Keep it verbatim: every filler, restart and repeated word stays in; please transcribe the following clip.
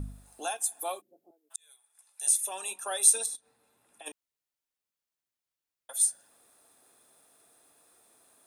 Let's vote to undo this phony crisis and